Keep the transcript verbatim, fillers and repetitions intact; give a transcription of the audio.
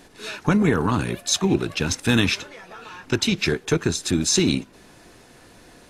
When we arrived, school had just finished. The teacher took us to see